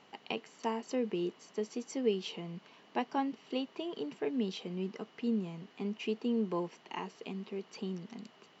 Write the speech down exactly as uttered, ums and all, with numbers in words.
exacerbates the situation by conflating information with opinion and treating both as entertainment.